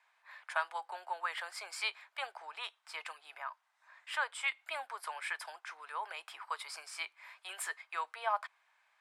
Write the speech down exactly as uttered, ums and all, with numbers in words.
传播公共卫生信息，并鼓励接种疫苗。社区并不总是从主流媒体获取信息，因此有必要